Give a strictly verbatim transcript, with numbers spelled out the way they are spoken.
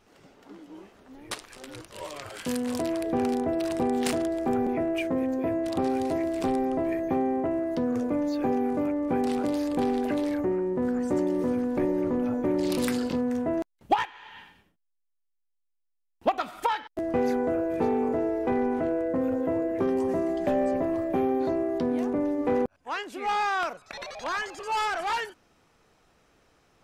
Once more! Once more! Once